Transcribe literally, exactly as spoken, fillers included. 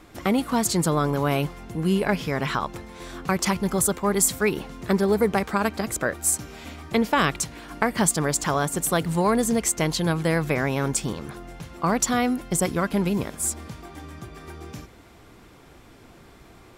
Any questions along the way, we are here to help. Our technical support is free and delivered by product experts. In fact, our customers tell us it's like Vorn is an extension of their very own team. Our time is at your convenience.